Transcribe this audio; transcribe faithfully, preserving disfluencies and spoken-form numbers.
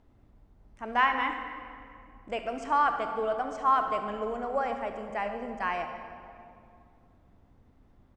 ทำได้ไหมเด็กต้องชอบเด็กดูเราต้องชอบเด็กมันรู้นะเว้ยใครจริงใจไม่จริงใจอ่ะ